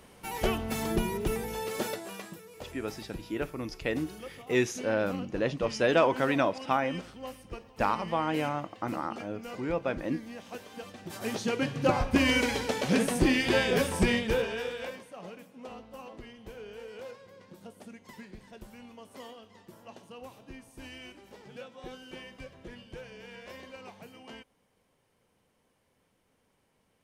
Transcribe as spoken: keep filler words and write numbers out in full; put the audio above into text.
Spiel, was sicherlich jeder von uns kennt, ist ähm, The Legend of Zelda Ocarina of Time. Da war ja an, äh, früher beim End...